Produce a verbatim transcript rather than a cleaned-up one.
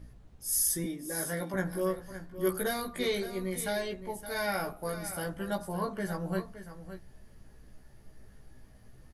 Sí, la saga, por ejemplo, yo creo que en esa época, cuando estaba en pleno apogeo, empezamos